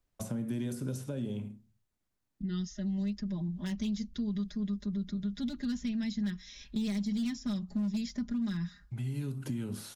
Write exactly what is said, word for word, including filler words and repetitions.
Nossa, é um endereço dessa daí, hein? Nossa, muito bom. Lá tem de tudo, tudo, tudo, tudo, tudo que você imaginar. E adivinha só, com vista pro mar. Meu Deus.